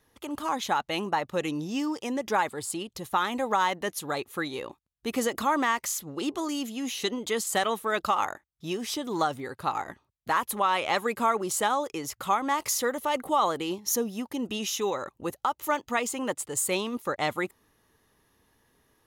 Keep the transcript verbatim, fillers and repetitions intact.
in car shopping by putting you in the driver's seat to find a ride that's right for you. Because at CarMax, we believe you shouldn't just settle for a car. You should love your car. That's why every car we sell is CarMax certified quality, so you can be sure with upfront pricing that's the same for every